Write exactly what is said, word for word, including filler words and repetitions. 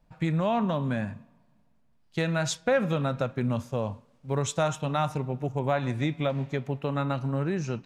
ταπεινώνομαι και να σπέβδω να ταπεινωθώ μπροστά στον άνθρωπο που έχω βάλει δίπλα μου και που τον αναγνωρίζω